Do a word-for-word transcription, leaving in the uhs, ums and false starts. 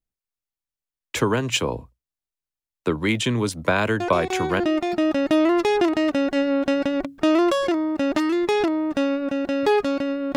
Torrential. The region was battered by torrential.